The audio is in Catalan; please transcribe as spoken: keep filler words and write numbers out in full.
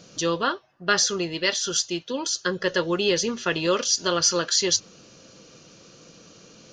Jove, va assolir diversos títols en categories inferiors de la selecció espanyola.